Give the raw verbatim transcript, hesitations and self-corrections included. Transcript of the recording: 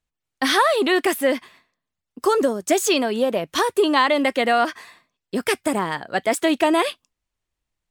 はい、ルーカス。今度ジェシーの家でパーティーがあるんだけど、よかったら私と行かない？